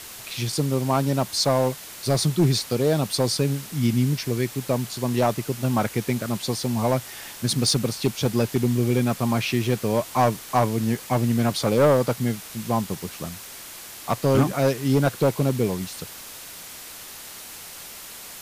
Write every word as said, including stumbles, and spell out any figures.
Takže jsem normálně napsal, vzal jsem tu historii a napsal jsem jinému člověku tam, co tam dělá tyko ten marketing a napsal jsem mu, hele, my jsme se prostě před lety domluvili na Tamaši, že to a, a, oni, a oni mi napsali, jo, jo, tak my vám to pošlem. A to, no. A jinak to jako nebylo, víš co.